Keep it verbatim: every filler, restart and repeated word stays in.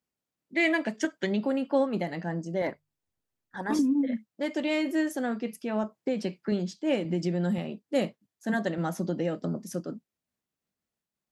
で、なんかちょっとニコニコみたいな感じで話しうんうん。て、で、とりあえずその受付終わってチェックインして、で、自分の部屋行って、その後にまあ外出ようと思って外